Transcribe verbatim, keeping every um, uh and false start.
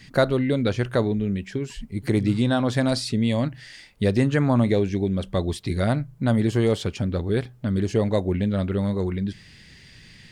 Κάτω λίγο τα σέρκα από τους μητσούς, η κριτική είναι ως ένα σημείο, γιατί δεν είναι μόνο για τους δικούς μας που ακουστήκαν, να μιλήσω για ο Σατσάν του ΑΠΟΕΛ, να μιλήσω για τον Κακουλίν, τον Αντρέο Κακουλίν.